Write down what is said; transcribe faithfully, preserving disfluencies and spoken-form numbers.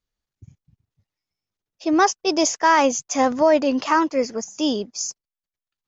He must be disguised to avoid encounters with thieves.